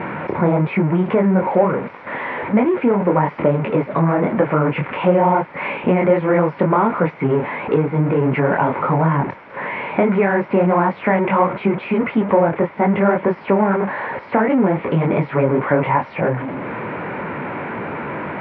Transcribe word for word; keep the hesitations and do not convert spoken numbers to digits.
plan to weaken the Kurds. Many feel the West Bank is on the verge of chaos, and Israel's democracy is in danger of collapse. N P R's Daniel Estrin talked to two people at the center of the storm, starting with an Israeli protester.